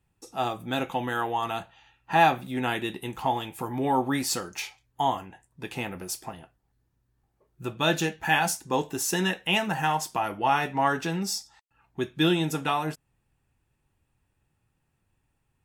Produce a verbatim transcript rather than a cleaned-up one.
of medical marijuana have united in calling for more research on the cannabis plant. The budget passed both the Senate and the House by wide margins, with billions of dollars.